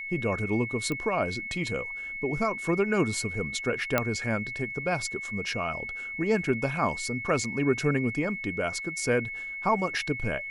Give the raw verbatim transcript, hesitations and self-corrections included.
He darted a look of surprise at Tito, but without further notice of him stretched out his hand to take the basket from the child, re-entered the house, and presently returning with the empty basket, said, "How much to pay?"